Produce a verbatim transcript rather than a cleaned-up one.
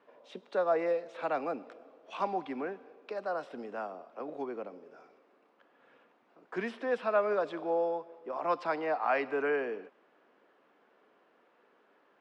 십자가의 사랑은 화목임을 깨달았습니다 라고 고백을 합니다. 그리스도의 사랑을 가지고 여러 장의 아이들을